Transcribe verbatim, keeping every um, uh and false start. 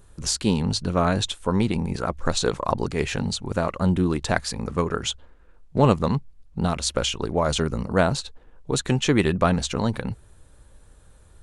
the schemes devised for meeting these oppressive obligations without unduly taxing the voters. One of them, not especially wiser than the rest, was contributed by Mister Lincoln.